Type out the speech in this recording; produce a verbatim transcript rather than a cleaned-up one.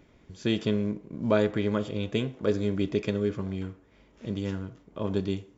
so you can buy pretty much anything but it's going to be taken away from you at the end of the day